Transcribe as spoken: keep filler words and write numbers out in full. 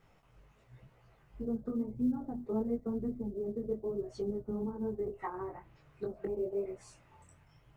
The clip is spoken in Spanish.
Los tunecinos actuales son descendientes de poblaciones nómadas del Sahara, los bereberes.